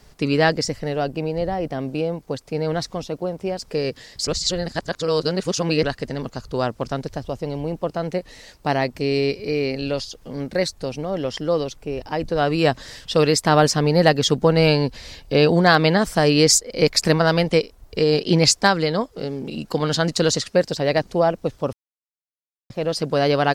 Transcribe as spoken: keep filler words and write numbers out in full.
actividad que se generó aquí minera y también pues tiene unas consecuencias que solo se suelen dejar solo donde son muy las que tenemos que actuar. Por tanto, esta actuación es muy importante para que eh, los restos, ¿no?, los lodos que hay todavía sobre esta balsa minera, que suponen eh, una amenaza y es extremadamente eh, inestable, ¿no? Eh, y como nos han dicho los expertos, había que actuar pues por se pueda llevar a